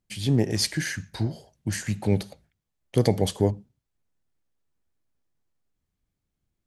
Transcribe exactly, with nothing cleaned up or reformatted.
Je me dis, mais est-ce que je suis pour ou je suis contre? Toi, t'en penses quoi?